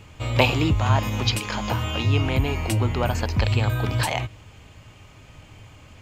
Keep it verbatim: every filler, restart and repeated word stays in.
पहली बार मुझे लिखा था, और ये मैंने गूगल द्वारा सर्च करके आपको दिखाया है।